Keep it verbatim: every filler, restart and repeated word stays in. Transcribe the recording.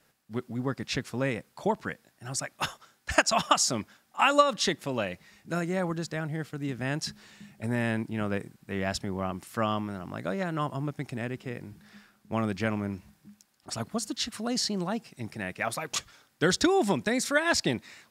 we, we work at Chick-fil-A at corporate. And I was like, oh, that's awesome. I love Chick-fil-A. They're like, yeah, we're just down here for the event. And then, you know, they, they asked me where I'm from. And I'm like, oh, yeah, no, I'm up in Connecticut. And one of the gentlemen was like, what's the Chick-fil-A scene like in Connecticut? I was like, there's two of them. Thanks for asking.